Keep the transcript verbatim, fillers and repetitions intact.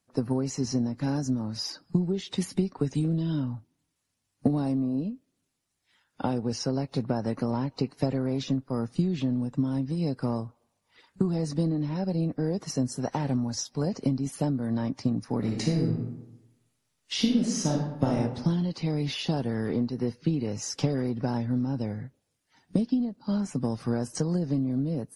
The voices in the cosmos who wish to speak with you now. Why me? I was selected by the Galactic Federation for fusion with my vehicle, who has been inhabiting Earth since the atom was split in December nineteen forty-two. She was sucked by a planetary shudder into the fetus carried by her mother, making it possible for us to live in your midst